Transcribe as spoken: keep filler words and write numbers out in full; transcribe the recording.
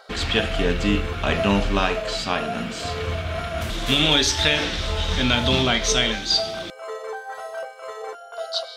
J'espère qu'il a dit I don't like silence. Mon nom est Stret and I don't like silence.